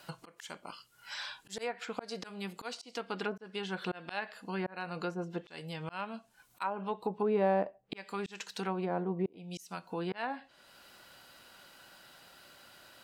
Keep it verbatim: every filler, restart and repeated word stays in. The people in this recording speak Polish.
potrzebach. Że jak przychodzi do mnie w gości, to po drodze bierze chlebek, bo ja rano go zazwyczaj nie mam, albo kupuje jakąś rzecz, którą ja lubię i mi smakuje.